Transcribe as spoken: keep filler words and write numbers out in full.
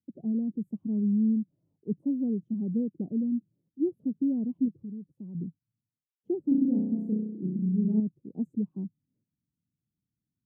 آلاف الصحراويين وتسجلت شهادات لإلهم يوصفوا فيها رحلة هروب صعبة، شافوا فيها قتل وتفجيرات وأسلحة